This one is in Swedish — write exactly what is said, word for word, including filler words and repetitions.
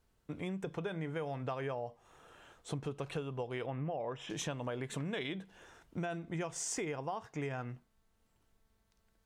Inte på den nivån där jag som puttar kuber i On Mars känner mig liksom nöjd. Men jag ser verkligen